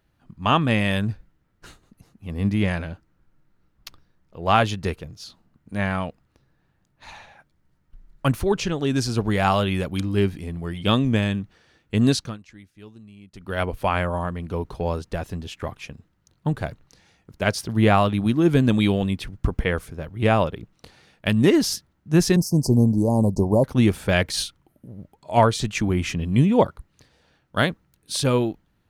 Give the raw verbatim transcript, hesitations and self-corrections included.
my man in Indiana, Elijah Dickens. Now, unfortunately, this is a reality that we live in where young men in this country feel the need to grab a firearm and go cause death and destruction. Okay. If that's the reality we live in, then we all need to prepare for that reality. And this this instance in Indiana directly affects our situation in New York, right? So